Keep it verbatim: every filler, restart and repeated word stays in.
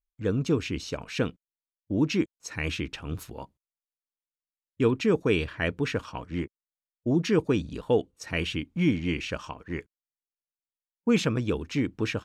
仍旧是小圣，无智才是成佛。有智慧还不是好日，无智慧以后才是日日是好日。为什么有智不是